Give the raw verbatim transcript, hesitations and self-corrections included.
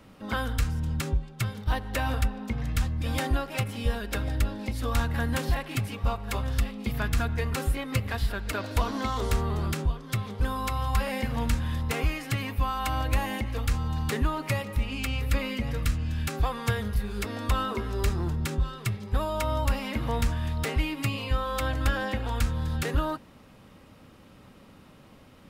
Uh, Adore, me I no get the other, so I cannot shake it up. If I talk then go say make I shut up. Oh no, no way home, they easily forget. They no get the faith for man tomorrow. No way home, they leave me on my own. They no